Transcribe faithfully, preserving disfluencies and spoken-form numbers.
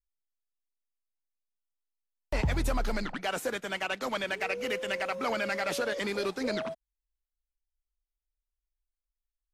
Every time I come in, I gotta set it, then I gotta go, and then I gotta get it, then I gotta blow, and then I gotta shut it, any little thing in the